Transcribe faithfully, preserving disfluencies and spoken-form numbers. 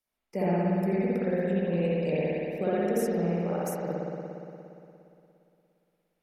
Down through the perfume-weighted air floated the smelling glass book.